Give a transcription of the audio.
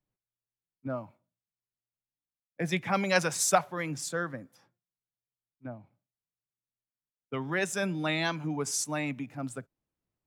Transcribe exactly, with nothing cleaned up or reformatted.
No. Is he coming as a suffering servant? No. The risen Lamb who was slain becomes the